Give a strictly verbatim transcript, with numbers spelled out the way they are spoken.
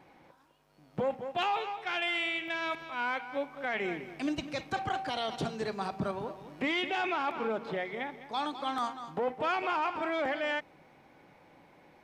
बोपाल काली ना आकु काली एमती केते प्रकार अछंदी रे महाप्रभु दीना महाप्रभु अछि आज्ञा कोन कोन बोपा महाप्रभु हेले